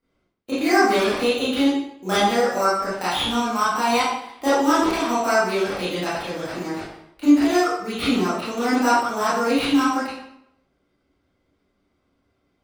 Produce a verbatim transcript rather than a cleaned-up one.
If you're a real estate agent, lender, or professional in Lafayette that wants to help our real estate investor listeners, consider reaching out to learn about collaboration opportunities.